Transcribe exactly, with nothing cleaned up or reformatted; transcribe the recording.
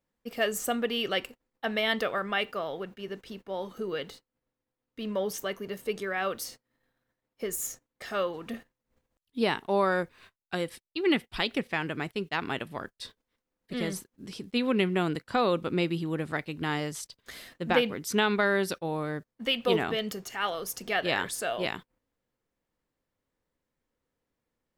because somebody like Amanda or Michael would be the people who would be most likely to figure out his code. Yeah, or if even if Pike had found him, I think that might have worked. Because mm. he, they wouldn't have known the code, but maybe he would have recognized the backwards they'd, numbers, or they'd both you know. been to Talos together. Yeah, so yeah.